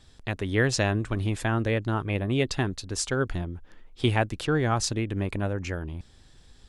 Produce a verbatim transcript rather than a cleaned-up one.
At the year's end, when he found they had not made any attempt to disturb him, he had the curiosity to make another journey.